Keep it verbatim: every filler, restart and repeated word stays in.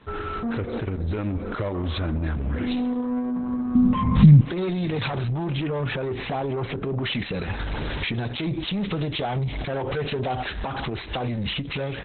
cătrădăm cauza neamului. Imperiile Habsburgilor și ale țarilor se prăbușiseră și în acei cincisprezece ani care au precedat pactul Stalin-Hitler,